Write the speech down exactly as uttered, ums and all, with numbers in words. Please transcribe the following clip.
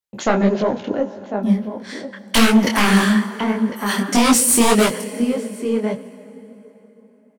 I'm involved with. I'm yeah. involved with. And uh, and uh, do you see that? Do you see that?